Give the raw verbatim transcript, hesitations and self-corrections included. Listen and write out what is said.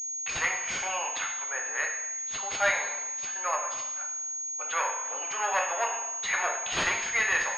기생충 작품에 대해 소사행 설명하겠습니다. 먼저 봉준호 감독은 제목 기생충에 대해서